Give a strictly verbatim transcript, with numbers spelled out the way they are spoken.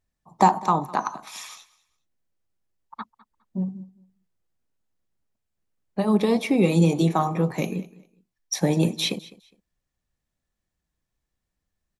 大到达。嗯，所以我觉得去远一点的地方就可以存一点钱。